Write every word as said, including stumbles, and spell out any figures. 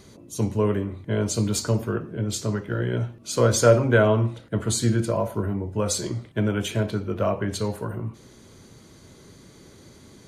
some bloating and some discomfort in his stomach area. So I sat him down and proceeded to offer him a blessing, and then I chanted the Da Bei Zou for him.